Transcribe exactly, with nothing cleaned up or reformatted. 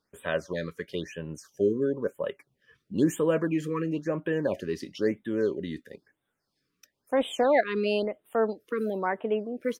has ramifications forward with like new celebrities wanting to jump in after they see Drake do it? What do you think? For sure. I mean, from from the marketing pers-